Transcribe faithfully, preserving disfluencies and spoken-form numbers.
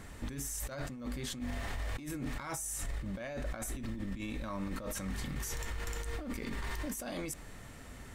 this starting location isn't as bad as it would be on Gods and Kings. Okay, Siamese